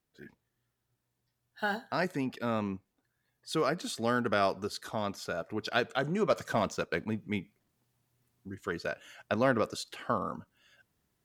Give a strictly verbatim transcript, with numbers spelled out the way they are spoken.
Huh? I think, um, so I just learned about this concept, which I, I knew about the concept. Let me rephrase that. I learned about this term.